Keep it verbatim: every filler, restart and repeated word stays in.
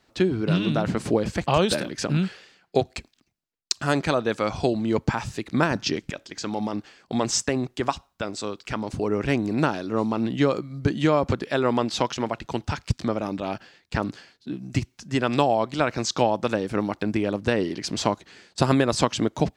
turen mm. och därför få effekter. Ja, just det. Liksom. Mm. Och han kallade det för homeopathic magic. Att liksom om, man, om man stänker vatten så kan man få det att regna. Eller om man gör, gör på ett, eller om man saker som har varit i kontakt med varandra kan, ditt, dina naglar kan skada dig för de har varit en del av dig. Liksom sak. Så han menar saker som är kop,